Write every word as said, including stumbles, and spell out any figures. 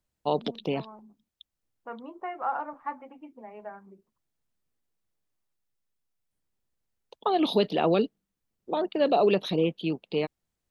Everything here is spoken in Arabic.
صحاب وبتاع. طبعا. طب مين طيب اقرب حد ليكي في العيله عندك؟ طبعا الاخوات الاول، بعد كده بقى اولاد خالاتي وبتاع.